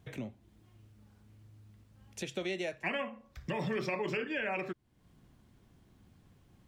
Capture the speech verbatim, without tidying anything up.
řeknu. Chceš to vědět? Ano, no samozřejmě, já